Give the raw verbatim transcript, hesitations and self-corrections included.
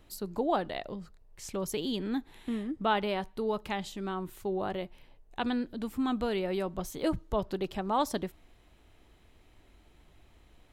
så går det att slå sig in. Mm. Bara det att då kanske man får, ja men då får man börja jobba sig uppåt, och det kan vara så att det